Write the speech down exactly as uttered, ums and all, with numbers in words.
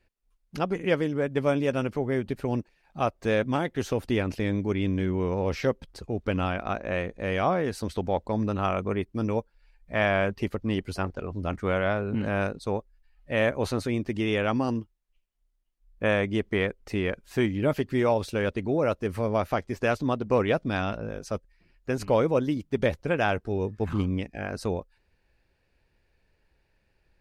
Jag vill, det var en ledande fråga utifrån att Microsoft egentligen går in nu och har köpt OpenAI som står bakom den här algoritmen då, eh, till fyrtionio procent eller sånt där tror jag det är. Mm. Eh, så. Eh, och sen så integrerar man eh, G P T fyra, fick vi ju avslöjat igår att det var faktiskt det som hade börjat med, så att den ska ju vara lite bättre där på, på Bing. Eh, så.